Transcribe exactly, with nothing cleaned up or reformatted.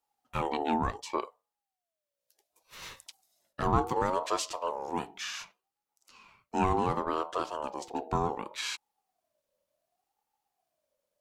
还有硬件软件。I want the managers to be rich. The only other way of getting it is to be born rich.